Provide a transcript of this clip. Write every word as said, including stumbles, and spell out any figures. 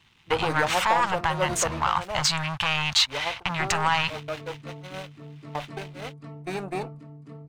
that you are full of abundance and wealth as you engage in your delight